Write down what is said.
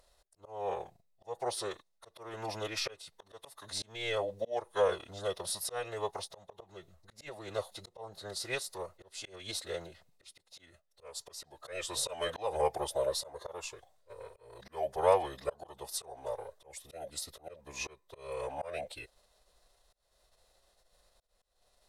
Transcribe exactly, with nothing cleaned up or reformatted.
но вопросы, которые нужно решать, подготовка к зиме, уборка, не знаю, там социальные вопросы и тому подобное, где вы находите дополнительные средства и вообще есть ли они в перспективе? Да, спасибо. Конечно, самый главный вопрос, наверное, самый хороший для управы и для города в целом Нарва, потому что денег действительно нет, бюджет маленький.